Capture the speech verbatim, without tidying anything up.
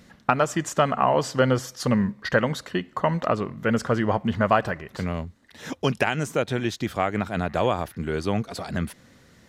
Anders sieht es dann aus, wenn es zu einem Stellungskrieg kommt, also wenn es quasi überhaupt nicht mehr weitergeht. Genau. Und dann ist natürlich die Frage nach einer dauerhaften Lösung, also einem